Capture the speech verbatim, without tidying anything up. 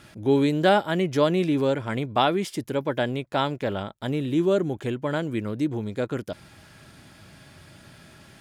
गोविंदा आनी Johnny liver हांणी बावीस चित्रपटांनी काम केलां आनी लिव्हर मुखेलपणान विनोदी भुमिका करता.